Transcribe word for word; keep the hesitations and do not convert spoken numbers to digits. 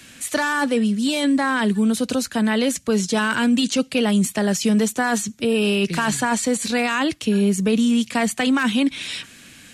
de vivienda, algunos otros canales pues ya han dicho que la instalación de estas eh, casas es real, que es verídica esta imagen,